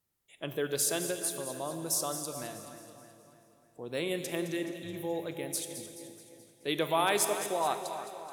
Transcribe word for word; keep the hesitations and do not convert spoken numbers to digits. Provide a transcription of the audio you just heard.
and their descendants from among the sons of men. For they intended evil against you. They devised a plot